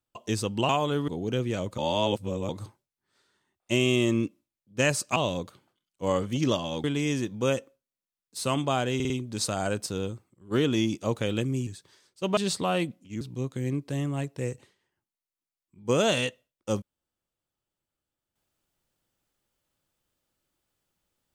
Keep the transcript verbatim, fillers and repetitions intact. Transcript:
it's a blog or whatever y'all call it, vlog, and that's all or a vlog. Really is it? But somebody decided to really okay. Let me use somebody just like use book or anything like that, but.